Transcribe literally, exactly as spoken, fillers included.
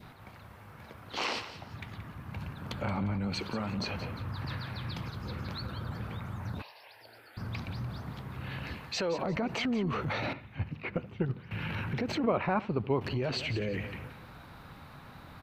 Ah, my nose, it runs. So I got through, I got through, I got through about half of the book yesterday.